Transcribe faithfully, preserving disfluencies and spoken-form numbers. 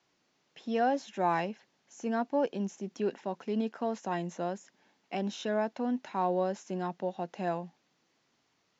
Peirce Drive Singapore Institute for Clinical Sciences and Sheraton Towers Singapore Hotel